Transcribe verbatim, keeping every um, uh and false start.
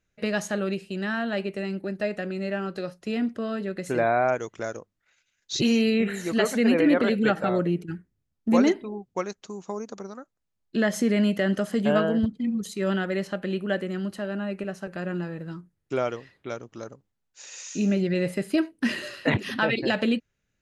pegas al original, hay que tener en cuenta que también eran otros tiempos, yo qué sé. Claro, claro. Sí, Y sí, yo La creo que se Sirenita es mi debería película respetar. favorita. ¿Cuál es Dime. tu, cuál es tu favorita, perdona? La Sirenita, entonces yo iba con Ah, mucha ilusión a ver esa película, tenía muchas ganas de que la sacaran, la verdad. claro, claro, claro. Y me llevé decepción. A ver, la película